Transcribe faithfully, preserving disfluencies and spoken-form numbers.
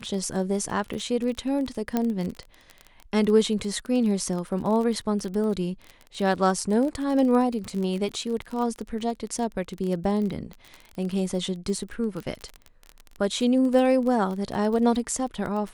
conscious of this after she had returned to the convent, and wishing to screen herself from all responsibility, she had lost no time in writing to me that she would cause the projected supper to be abandoned, in case I should disapprove of it. But she knew very well that I would not accept her offer,